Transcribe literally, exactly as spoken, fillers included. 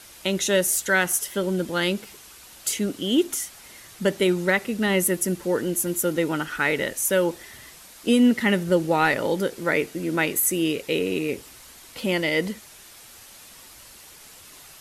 anxious, stressed, fill in the blank, to eat, but they recognize its importance and so they want to hide it. So in kind of the wild, right, you might see a canid